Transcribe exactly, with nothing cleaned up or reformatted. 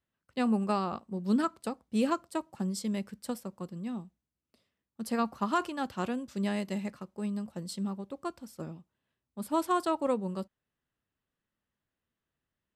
그냥 뭔가 뭐 문학적, 미학적 관심에 그쳤었거든요. 어 제가 과학이나 다른 분야에 대해 갖고 있는 관심하고 똑같았어요. 뭐 서사적으로 뭔가